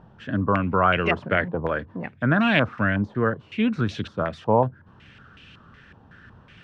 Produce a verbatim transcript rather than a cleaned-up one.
and burn brighter, Definitely. respectively. Yeah. And then I have friends who are hugely successful